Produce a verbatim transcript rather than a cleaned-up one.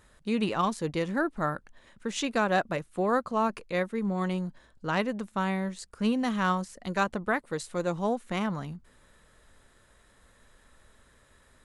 Beauty also did her part, for she got up by four o'clock every morning, lighted the fires, cleaned the house, and got the breakfast for the whole family.